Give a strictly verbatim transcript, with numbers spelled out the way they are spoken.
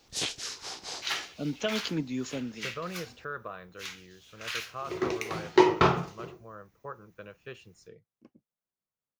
أنتمك مديوفان ذي. Savonius turbines are used whenever cost or reliability is much more important than efficiency.